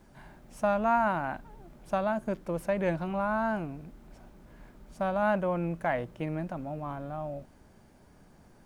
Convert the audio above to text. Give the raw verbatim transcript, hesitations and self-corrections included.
ซาร่าซาร่าคือตัวไส้เดือนข้างล่างซาร่าโดนไก่กินมาตั้งแต่เมื่อวานแล้ว